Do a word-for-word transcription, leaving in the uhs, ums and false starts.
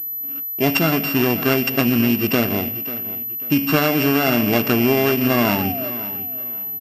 Watch out for your great enemy the devil. He prowls around like a roaring lion,